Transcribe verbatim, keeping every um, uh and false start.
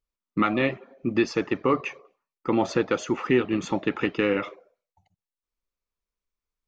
Manet, dès cette époque, commençait à souffrir d'une santé précaire.